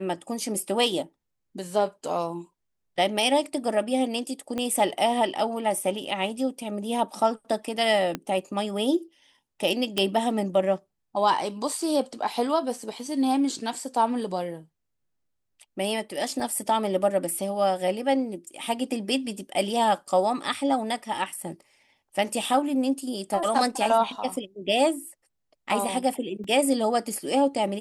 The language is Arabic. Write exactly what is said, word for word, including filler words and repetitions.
ما تكونش مستوية. بالظبط اه. طيب ما ايه رأيك تجربيها ان انت تكوني سلقاها الاول على السليق عادي، وتعمليها بخلطة كده بتاعت ماي واي، كأنك جايباها من بره. هو بصي هي بتبقى حلوة بس بحس ان هي مش نفس طعم اللي بره. ما هي ما بتبقاش نفس طعم اللي بره، بس هو غالبا حاجة البيت بتبقى ليها قوام احلى ونكهة احسن. فانت حاولي ان انت حاسة طالما انت عايزة حاجة في بصراحة. الانجاز، عايزة اه. حاجة في الانجاز اللي هو تسلقيها